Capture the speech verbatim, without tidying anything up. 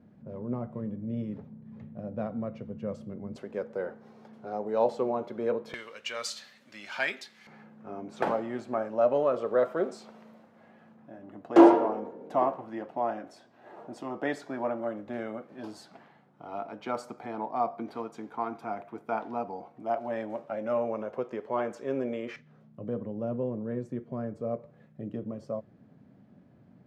Uh, we're not going to need uh, that much of adjustment once we get there. Uh, we also want to be able to adjust the height. Um, so I use my level as a reference and can place it on top of the appliance. And so basically what I'm going to do is uh, adjust the panel up until it's in contact with that level. That way I know when I put the appliance in the niche, I'll be able to level and raise the appliance up and give myself